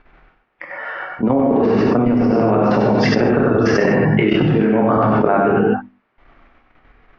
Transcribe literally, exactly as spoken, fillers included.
Nombre de ces premières observations considérées comme obscènes et virtuellement introuvables.